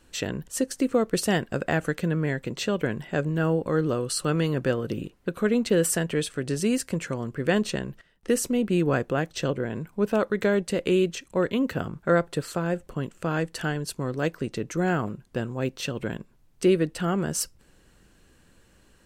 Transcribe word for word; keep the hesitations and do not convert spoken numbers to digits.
sixty-four percent of African American children have no or low swimming ability. According to the Centers for Disease Control and Prevention, this may be why Black children, without regard to age or income, are up to five point five times more likely to drown than white children. David Thomas,